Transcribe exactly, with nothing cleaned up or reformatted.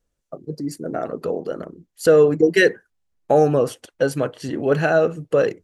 a decent amount of gold in them. So you'll get almost as much as you would have, but